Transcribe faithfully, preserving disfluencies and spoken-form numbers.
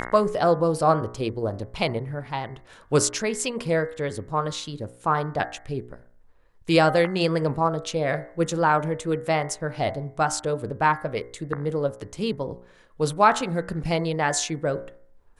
both elbows on the table and a pen in her hand, was tracing characters upon a sheet of fine Dutch paper. The other kneeling upon a chair, which allowed her to advance her head and bust over the back of it to the middle of the table, was watching her companion as she wrote.